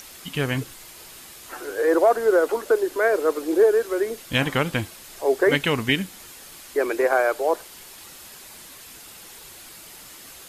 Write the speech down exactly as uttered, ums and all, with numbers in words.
I kan vinde. Et rådyr, der er fuldstændig smaget, repræsenterer det et værdi? Ja, det gør det da. Okay. Hvad gjorde du ved det? Jamen, det har jeg bort.